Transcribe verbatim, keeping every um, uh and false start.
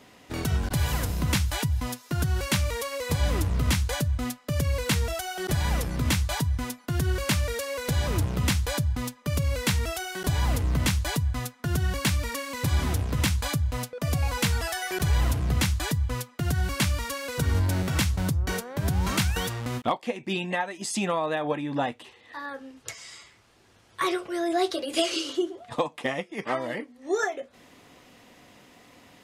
Okay, Bean, now that you've seen all that, what do you like? Um, I don't really like anything. Okay, alright. I would